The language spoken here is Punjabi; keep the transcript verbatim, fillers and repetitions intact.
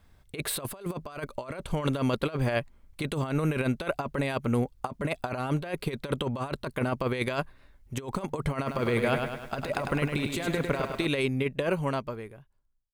ਇੱਕ ਸਫਲ ਵਪਾਰਕ ਔਰਤ ਹੋਣ ਦਾ ਮਤਲਬ ਹੈ ਕਿ ਤੁਹਾਨੂੰ ਨਿਰੰਤਰ ਆਪਣੇ ਆਪ ਨੂੰ ਆਪਣੇ ਆਰਾਮਦਾਇਕ ਖੇਤਰ ਤੋਂ ਬਾਹਰ ਧੱਕਣਾ ਪਵੇਗਾ, ਜੋਖਮ ਉਠਾਉਣਾ ਪਵੇਗਾ ਅਤੇ ਆਪਣੇ ਟੀਚਿਆਂ ਦੀ ਪ੍ਰਾਪਤੀ ਲਈ ਨਿਡਰ ਹੋਣਾ ਪਵੇਗਾ।